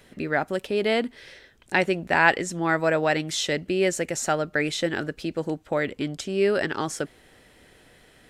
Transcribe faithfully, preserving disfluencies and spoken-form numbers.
be replicated. I think that is more of what a wedding should be, is like a celebration of the people who poured into you, and also